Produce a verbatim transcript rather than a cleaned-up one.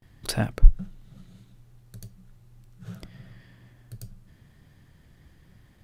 tap.